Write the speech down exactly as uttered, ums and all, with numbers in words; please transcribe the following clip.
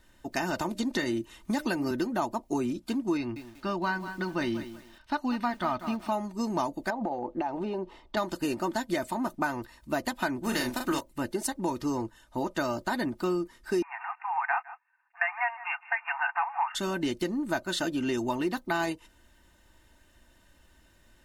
Cả hệ thống chính trị, nhất là người đứng đầu cấp ủy, chính quyền, cơ quan, đơn vị, phát huy vai trò tiên phong gương mẫu của cán bộ, đảng viên trong thực hiện công tác giải phóng mặt bằng và chấp hành quy định pháp luật về chính sách bồi thường, hỗ trợ tái định cư khi nhà nước thu hồi đất, đẩy nhanh việc xây dựng hệ thống hồ sơ địa chính và cơ sở dữ liệu quản lý đất đai.